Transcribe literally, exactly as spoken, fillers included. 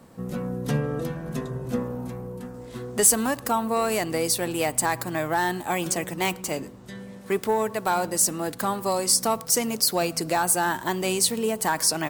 The Samud convoy and the Israeli attack on Iran are interconnected. Report about the Samud convoy stopped in its way to Gaza and the Israeli attacks on